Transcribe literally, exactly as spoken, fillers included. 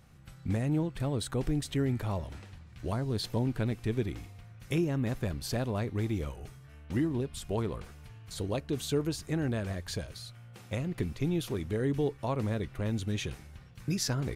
manual telescoping steering column, wireless phone connectivity, A M F M satellite radio, rear lip spoiler, selective service internet access, and continuously variable automatic transmission. Nissan